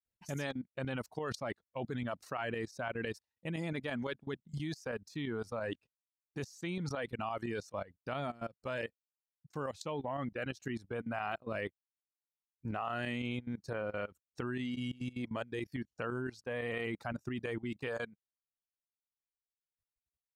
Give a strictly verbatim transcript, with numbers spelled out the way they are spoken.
And then, and then of course, like opening up Fridays, Saturdays. And, and again, what, what you said too is like, this seems like an obvious, like, duh, but for so long, dentistry's been that like nine to three, Monday through Thursday, kind of three day weekend.